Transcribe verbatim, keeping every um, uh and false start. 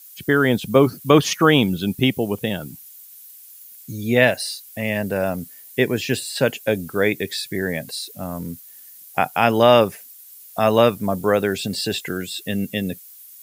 experience both both streams and people within. Yes, and um, it was just such a great experience. Um, I, I love I love my brothers and sisters in in the